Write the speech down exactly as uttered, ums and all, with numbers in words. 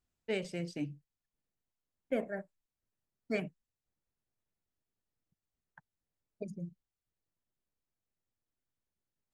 Sí, sí, sí. Sí, re- sí, sí, sí.